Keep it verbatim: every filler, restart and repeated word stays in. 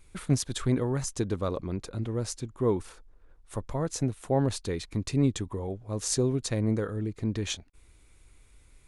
difference between arrested development and arrested growth, for parts in the former state continue to grow while still retaining their early condition.